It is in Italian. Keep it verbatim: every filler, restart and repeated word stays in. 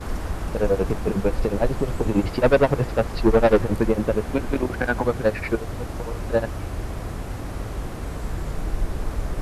eh, che potrebbero essere vari superpoteri, sia per la prestazione, ad esempio diventare super veloce come Flash, super forte,